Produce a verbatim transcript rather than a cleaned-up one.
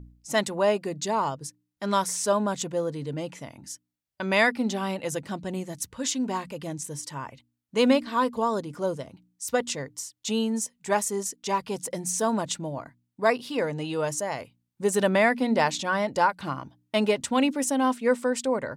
sent away good jobs, and lost so much ability to make things. American Giant is a company that's pushing back against this tide. They make high-quality clothing, sweatshirts, jeans, dresses, jackets, and so much more, right here in the U S A. Visit American Giant dot com and get twenty percent off your first order